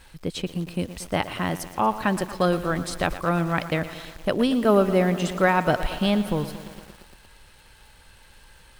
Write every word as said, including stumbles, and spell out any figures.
the chicken coops that has all kinds of clover and stuff growing right there, that we can go over there and just grab up handfuls